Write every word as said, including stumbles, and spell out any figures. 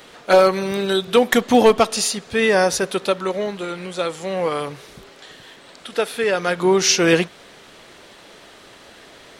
Euh, donc pour participer à cette table ronde, nous avons euh, tout à fait à ma gauche Eric